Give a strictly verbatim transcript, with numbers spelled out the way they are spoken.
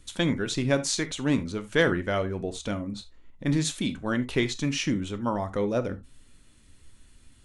his fingers he had six rings of very valuable stones, and his feet were encased in shoes of Morocco leather.